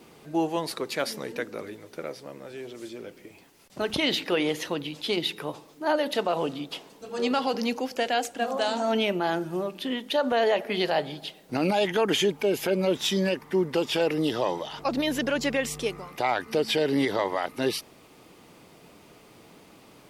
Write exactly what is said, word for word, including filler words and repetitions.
Było wąsko, ciasno i tak dalej. No teraz mam nadzieję, że będzie lepiej. No ciężko jest chodzić, ciężko, no ale trzeba chodzić. No bo nie ma chodników teraz, prawda? No, no nie ma, no trzeba jakoś radzić. No najgorszy to jest ten odcinek tu do Czernichowa. Od Międzybrodzia Bielskiego. Tak, do Czernichowa. To jest